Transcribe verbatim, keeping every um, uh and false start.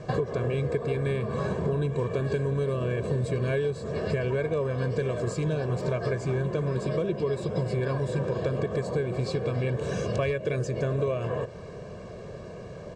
También que tiene un importante número de funcionarios que alberga obviamente la oficina de nuestra presidenta municipal, y por eso consideramos importante que este edificio también vaya transitando a